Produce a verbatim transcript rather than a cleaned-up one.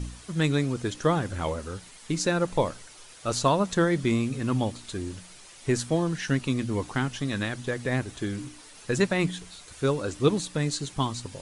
Mingling with his tribe, however, he sat apart, a solitary being in a multitude, his form shrinking into a crouching and abject attitude, as if anxious to fill as little space as possible.